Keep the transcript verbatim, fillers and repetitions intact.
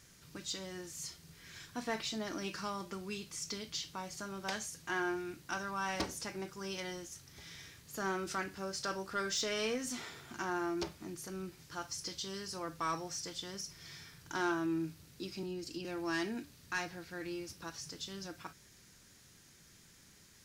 which is affectionately called the wheat stitch by some of us. Um, otherwise, technically, it is some front post double crochets um, and some puff stitches or bobble stitches. Um, you can use either one. I prefer to use puff stitches or puff.